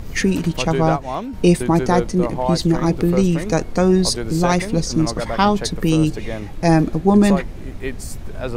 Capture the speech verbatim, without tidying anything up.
treated each other, if my dad didn't abuse me, I believe that those life lessons of how to be um, a woman,